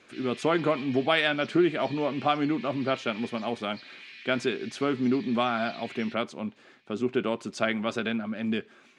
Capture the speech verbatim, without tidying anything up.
überzeugen konnten. Wobei er natürlich auch nur ein paar Minuten auf dem Platz stand, muss man auch sagen. Ganze zwölf Minuten war er auf dem Platz und versuchte dort zu zeigen, was er denn am Ende